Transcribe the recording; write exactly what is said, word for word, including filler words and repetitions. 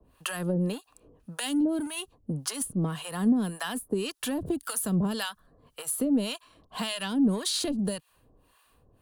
driver نے بنگلور میں جس ماہرانہ انداز سے ٹریفک کو سنبھالا، اس سے میں حیران و ششدر